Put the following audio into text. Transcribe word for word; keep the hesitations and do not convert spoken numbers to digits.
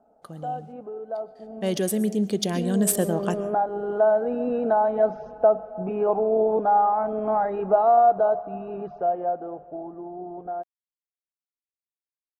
کنیم و اجازه میدیم که جریان صداقت الذين يستكبرون عن عبادتي سيدخلون